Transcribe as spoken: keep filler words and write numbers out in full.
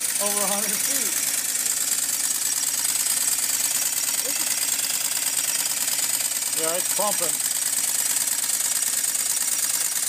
over one hundred feet. Yeah, it's pumping.